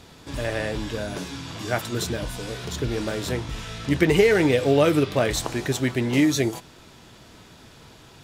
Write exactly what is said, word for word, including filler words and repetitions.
and uh, you have to listen out for it. It's going to be amazing. You've been hearing it all over the place because we've been using